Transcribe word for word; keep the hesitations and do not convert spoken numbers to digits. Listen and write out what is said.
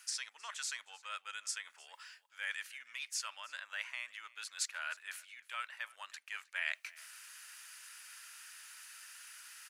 Singapore, not just Singapore, but, but in Singapore, that if you meet someone and they hand you a business card, if you don't have one to give back,